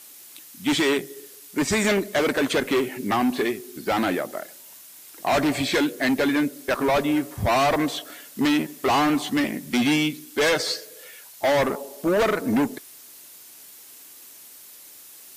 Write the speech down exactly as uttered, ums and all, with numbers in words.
जिसे precision agriculture के नाम से जाना जाता है। आर्टिफिशियल इंटेलिजेंस टेक्नोलॉजी फार्म्स में, प्लांट्स में डिजीज, पेस्ट और पुअर न्यूट्रिशन